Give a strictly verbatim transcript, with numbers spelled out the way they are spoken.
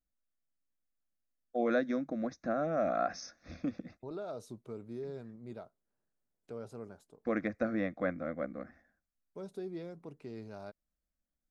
Hola John, ¿cómo estás? Hola, súper bien. Mira, te voy a ser honesto. ¿Por qué estás bien? Cuéntame, cuéntame. Pues estoy bien porque